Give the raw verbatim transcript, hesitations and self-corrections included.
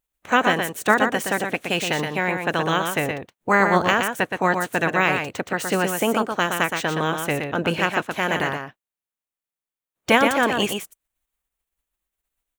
Province started the certification hearing for the lawsuit, where it will ask the courts for the right to pursue a single class action lawsuit on behalf of Canada. Downtown East